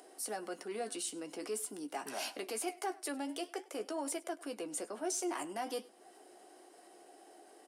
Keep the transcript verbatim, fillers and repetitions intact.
을 한번 돌려주시면 되겠습니다. 네. 이렇게 세탁조만 깨끗해도 세탁 후에 냄새가 훨씬 안 나게